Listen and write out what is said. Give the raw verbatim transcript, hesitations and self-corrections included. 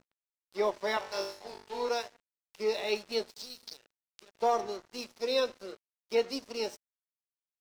que oferta de cultura que a identifica, que a torna diferente, que a diferencia